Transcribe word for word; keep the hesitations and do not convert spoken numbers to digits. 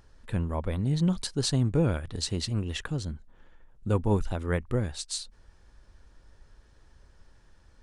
Coon robin is not the same bird as his English cousin, though both have red breasts.